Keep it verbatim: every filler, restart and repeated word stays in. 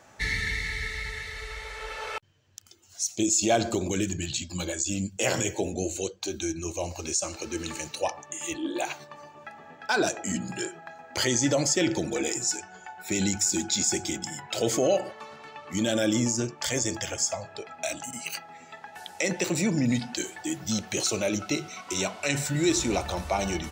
Spécial Congolais de Belgique Magazine, R D Congo, vote de novembre-décembre deux mille vingt-trois. Et là, à la une, présidentielle congolaise, Félix Tshisekedi, trop fort, une analyse très intéressante à lire. Interview minute de dix personnalités ayant influé sur la campagne du